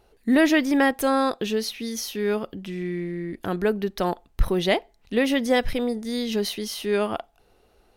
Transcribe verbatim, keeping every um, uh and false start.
Le jeudi matin, je suis sur du... un bloc de temps projet. Le jeudi après-midi, je suis sur